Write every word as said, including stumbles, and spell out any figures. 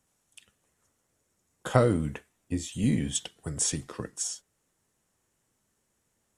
Code is used when secrets.